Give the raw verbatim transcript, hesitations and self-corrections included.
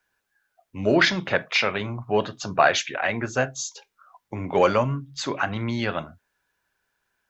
Motion Capturing wurde zum Beispiel eingesetzt, um Gollum zu animieren.